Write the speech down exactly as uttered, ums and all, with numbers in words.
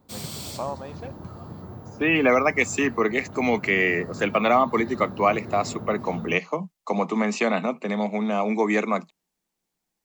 preocupado, me dice. Sí, la verdad que sí, porque es como que, o sea, el panorama político actual está súper complejo. Como tú mencionas, ¿no? Tenemos una, un gobierno